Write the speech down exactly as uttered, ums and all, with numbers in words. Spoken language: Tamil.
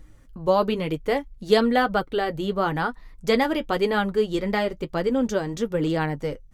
பாபி நடித்த யம்லா பக்லா தீவானா ஜனவரி பதினான்கு, இரண்டாயிரத்து பதினொன்று அன்று வெளியானது.